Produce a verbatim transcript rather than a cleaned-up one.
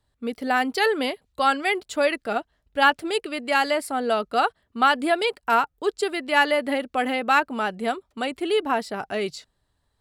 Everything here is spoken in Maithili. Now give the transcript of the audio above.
मिथिलाञ्चलमे कॉन्वेंट छोड़ि कऽ प्राथमिक विद्यालयसँ लऽ कऽ माध्यमिक आ उच्च विद्यालय धरि पढ़यबाक माध्यम मैथिली भाषा अछि।